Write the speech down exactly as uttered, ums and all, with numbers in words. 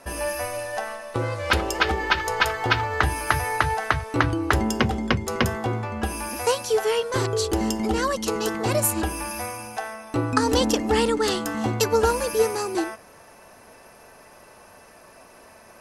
Thank you very much. Now I can make medicine. I'll make it right away. It will only be a moment.